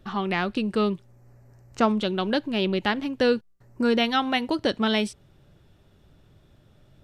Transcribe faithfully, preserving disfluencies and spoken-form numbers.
hòn đảo Kiên Cương. Trong trận động đất ngày mười tám tháng tư, người đàn ông mang quốc tịch Malaysia